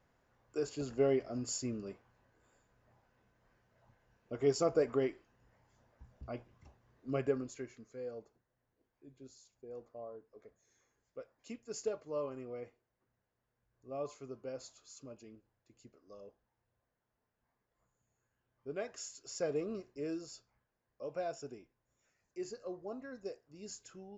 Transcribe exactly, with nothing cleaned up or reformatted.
That's just very unseemly. Okay, it's not that great. I, my demonstration failed. It just failed hard. Okay, but keep the step low anyway. Allows for the best smudging to keep it low. The next setting is opacity. Is it a wonder that these two